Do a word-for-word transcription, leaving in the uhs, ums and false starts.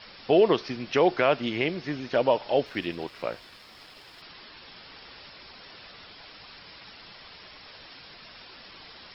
Bonus, diesen Joker, die heben sie sich aber auch auf für den Notfall.